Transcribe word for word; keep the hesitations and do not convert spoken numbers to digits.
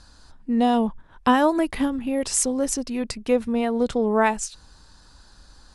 No, I only come here to solicit you to give me a little rest.